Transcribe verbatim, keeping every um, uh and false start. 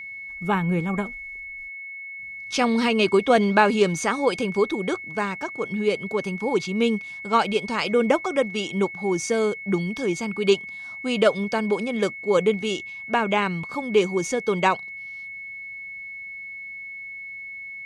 và người lao động. Trong hai ngày cuối tuần, Bảo hiểm xã hội thành phố Thủ Đức và các quận huyện của thành phố Hồ Chí Minh gọi điện thoại đôn đốc các đơn vị nộp hồ sơ đúng thời gian quy định, huy động toàn bộ nhân lực của đơn vị, bảo đảm không để hồ sơ tồn đọng.